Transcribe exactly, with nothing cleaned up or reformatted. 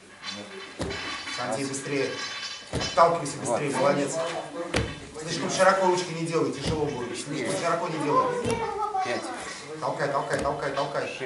Санти, быстрее. Отталкивайся быстрее, вот. Молодец. Слишком широко ручки не делай, тяжело будет. Слишком широко не делай. Пять. Толкай, толкай, толкай, толкай.